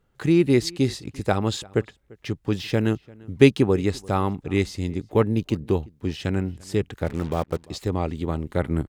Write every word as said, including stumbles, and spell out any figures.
کھری ریسہِ کِس اختتامَس پٮ۪ٹھ چھِ پوزیشنہٕ بیٛکہِ ؤریَس تام ریسہِ ہٕنٛدِ گۄڈٕنِکہِ دۄہ پوزیشنَن سیٹ کرنہٕ باپتھ استعمال یِوان کرنہٕ۔